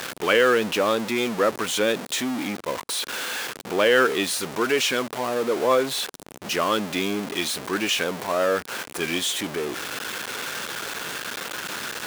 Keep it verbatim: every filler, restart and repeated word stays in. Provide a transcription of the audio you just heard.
Blair and John Dean represent two epochs. Blair is the British Empire that was. John Dean is the British Empire that is to be.